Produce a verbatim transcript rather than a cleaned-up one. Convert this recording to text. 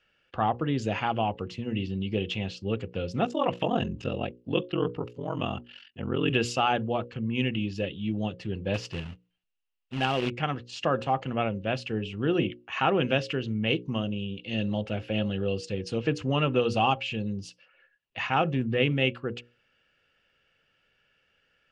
properties that have opportunities, and you get a chance to look at those. And that's a lot of fun to like look through a pro forma and really decide what communities that you want to invest in. Now that we kind of started talking about investors, really, how do investors make money in multifamily real estate? So if it's one of those options, how do they make return